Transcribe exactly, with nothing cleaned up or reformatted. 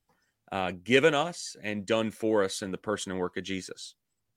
uh, given us and done for us in the person and work of Jesus.